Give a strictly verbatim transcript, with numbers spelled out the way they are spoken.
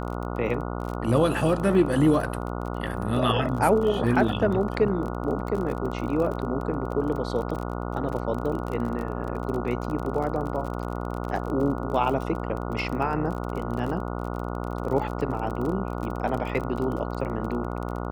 فاهم؟ اللي هو الحوار ده بيبقى ليه وقته، يعني انا عارف او حتى ممكن ممكن ما يكونش ليه وقت، وممكن بكل بساطة انا بفضل ان جروباتي يبقوا بعاد عن بعض. وعلى فكرة مش معنى ان انا رحت مع دول يبقى انا بحب دول اكتر من دول،